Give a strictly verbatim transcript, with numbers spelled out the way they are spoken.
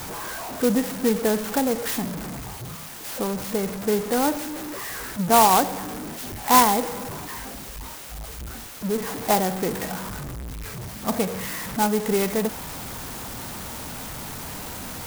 to this filters collection. So say filters dot add this error filter. Okay, now we created